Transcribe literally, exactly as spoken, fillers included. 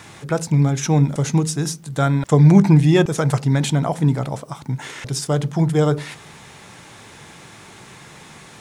der Platz nun mal schon verschmutzt ist, dann vermuten wir, dass einfach die Menschen dann auch weniger darauf achten. Das zweite Punkt wäre,